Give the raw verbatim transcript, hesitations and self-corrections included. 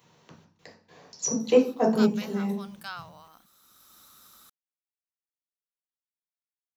สติ๊กประกลับไปหาดิษฐ์ใช่ไหมคนเก่าอ่ะ